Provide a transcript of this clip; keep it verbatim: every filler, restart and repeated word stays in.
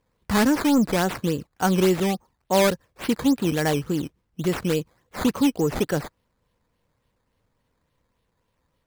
اٹھارہ سو انچاس میں انگریزوں اور سکھوں کی لڑائی ہوئی جس میں سکھوں کو شکست